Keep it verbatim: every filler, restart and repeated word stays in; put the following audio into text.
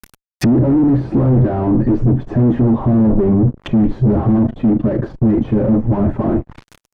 The only slowdown is the potential halving due to the half-duplex nature of Wi-Fi.